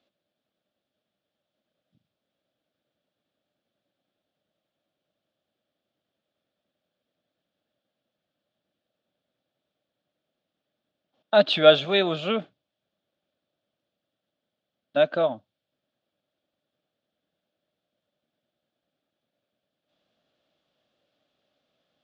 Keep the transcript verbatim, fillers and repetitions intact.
Ah, tu as joué au jeu? D'accord.